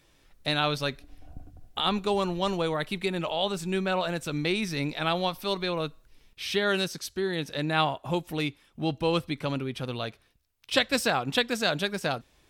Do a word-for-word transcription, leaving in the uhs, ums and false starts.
And I was like, I'm going one way where I keep getting into all this new metal and it's amazing. And I want Phil to be able to share in this experience. And now hopefully we'll both be coming to each other like, check this out and check this out and check this out.